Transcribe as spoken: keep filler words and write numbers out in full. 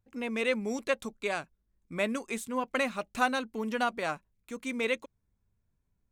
ਨੇ ਮੇਰੇ ਮੂੰਹ 'ਤੇ ਥੁੱਕਿਆ। ਮੈਨੂੰ ਇਸ ਨੂੰ ਆਪਣੇ ਹੱਥਾਂ ਨਾਲ ਪੂੰਝਣਾ ਪਿਆ ਕਿਉਂਕਿ ਮੇਰੇ ਕੋਲ